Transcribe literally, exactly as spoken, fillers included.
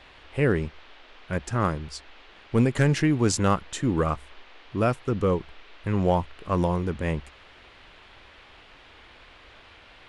Harry, at times, when the country was not too rough, left the boat and walked along the bank.